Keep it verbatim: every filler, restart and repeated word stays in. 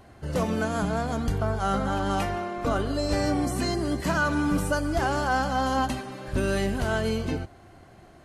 จมน้ำตาก่อนลืมสิ้นคำสัญญาเคยให้